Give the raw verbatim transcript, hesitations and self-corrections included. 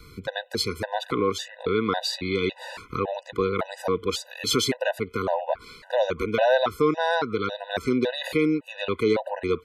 Evidentemente si hace más calor se bebe más, si hay algún tipo de granizado, pues eso siempre afecta a la uva. Claro, dependerá de la zona, de la denominación de origen y de lo que haya ocurrido.